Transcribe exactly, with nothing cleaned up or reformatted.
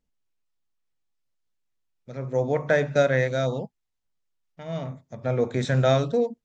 मतलब robot type का रहेगा वो। हाँ, अपना लोकेशन डाल दो,